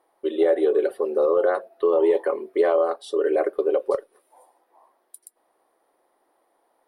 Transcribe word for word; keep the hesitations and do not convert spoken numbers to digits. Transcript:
mobiliario de la fundadora todavía campeaba sobre el arco de la puerta.